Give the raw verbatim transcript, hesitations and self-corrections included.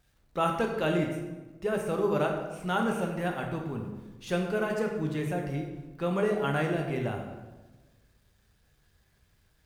प्रातःकालीच त्या सरोवरात स्नानसंध्या आटोपून शंकराच्या पूजेसाठी कमळे आणायला गेला.